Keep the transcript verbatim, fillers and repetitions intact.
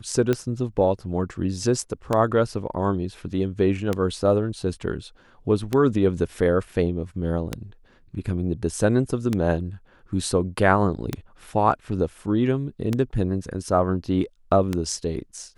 citizens of Baltimore to resist the progress of armies for the invasion of our Southern sisters was worthy of the fair fame of Maryland, becoming the descendants of the men who so gallantly fought for the freedom, independence, and sovereignty of the states.